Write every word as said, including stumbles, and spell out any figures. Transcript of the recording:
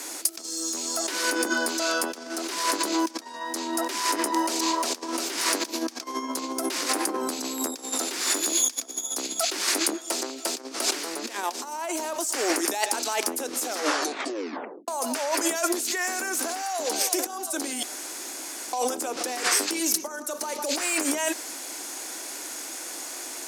Now I have a story that I'd like to tell. Oh no, he has me scared as hell. He comes to me all into bed. He's burnt up like a weenie and